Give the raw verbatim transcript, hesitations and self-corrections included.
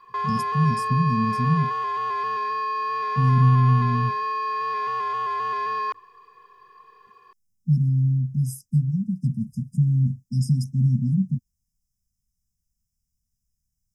Después, ¿no? Demasiado. Pero... Pero, pues, también porque practico esa historia blanca.